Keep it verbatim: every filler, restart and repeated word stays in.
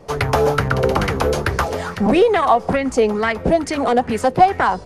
We know of printing like printing on a piece of paper.